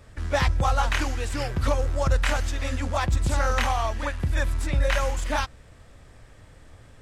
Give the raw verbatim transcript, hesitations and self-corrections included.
Back while I do this, cold water touch it and you watch it turn hard with fifteen of those cops.